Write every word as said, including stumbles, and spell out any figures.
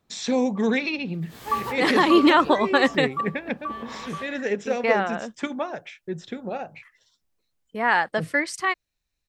So green. It is I know. Crazy. it is, it's, yeah. it's, it's too much. It's too much. Yeah. The first time